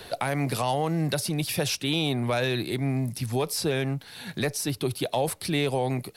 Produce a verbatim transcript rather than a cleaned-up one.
einem Grauen, das sie nicht verstehen, weil eben die Wurzeln letztlich durch die Aufklärung